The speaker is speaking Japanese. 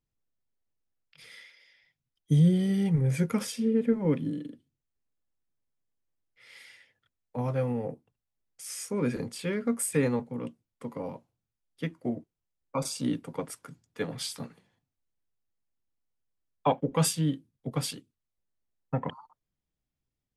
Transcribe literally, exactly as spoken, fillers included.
ええ、難しい料理。あ、でも、そうですね。中学生の頃とか、結構、お菓子とか作ってましたね。あ、お菓子、お菓子。なんか、